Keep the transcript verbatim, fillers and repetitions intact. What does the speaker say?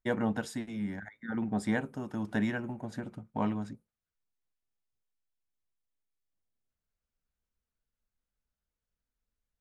Iba a preguntar si hay ido a algún concierto, ¿te gustaría ir a algún concierto o algo así?